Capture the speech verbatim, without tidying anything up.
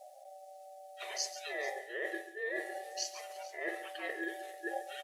Ist